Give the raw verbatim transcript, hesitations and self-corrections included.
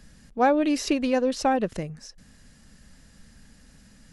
Why would he see the other side of things?